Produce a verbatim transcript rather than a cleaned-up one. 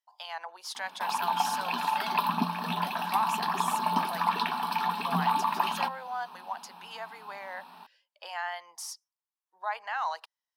and we stretch ourselves so thin in the process. Like, we want to please everyone, we want to be everywhere, and right now, like,